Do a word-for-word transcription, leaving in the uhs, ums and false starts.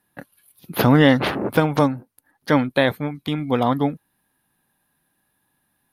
曾任增奉正大夫兵部郎中。